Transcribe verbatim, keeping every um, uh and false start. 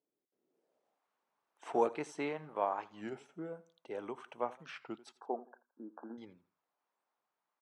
Vorgesehen war hierfür der Luftwaffenstützpunkt Eglin.